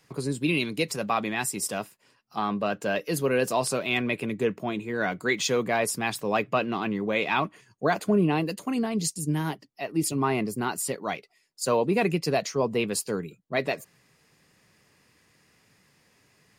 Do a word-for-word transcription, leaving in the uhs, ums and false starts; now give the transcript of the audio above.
We didn't even get to the Bobby Massey stuff, um, but uh, is what it is. Also, Ann making a good point here. Uh, great show, guys. Smash the like button on your way out. We're at twenty-nine. That twenty-nine just does not, at least on my end, does not sit right. So we got to get to that Terrell Davis thirty, right? That